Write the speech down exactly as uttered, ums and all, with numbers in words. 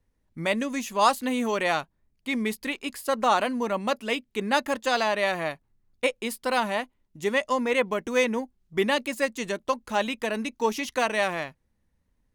ਮੈਨੂੰ ਵਿਸ਼ਵਾਸ ਨਹੀਂ ਹੋ ਰਿਹਾ ਕਿ ਮਿਸਤਰੀ ਇੱਕ ਸਧਾਰਨ ਮੁਰੰਮਤ ਲਈ ਕਿੰਨਾ ਖਰਚਾ ਲੈ ਰਿਹਾ ਹੈ! ਇਹ ਇਸ ਤਰ੍ਹਾਂ ਹੈ ਜਿਵੇਂ ਉਹ ਮੇਰੇ ਬਟੂਏ ਨੂੰ ਬਿਨਾਂ ਕਿਸੇ ਝਿਝਕ ਤੋਂ ਖਾਲੀ ਕਰਨ ਦੀ ਕੋਸ਼ਿਸ਼ ਕਰ ਰਿਹਾ ਹੈ!